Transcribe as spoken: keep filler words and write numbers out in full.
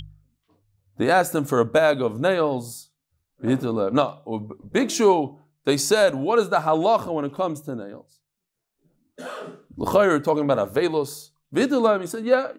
They asked him for a bag of nails. No, Bikshu, they said, what is the halacha when it comes to nails? L'chayr, talking about Avelos. He said, yeah,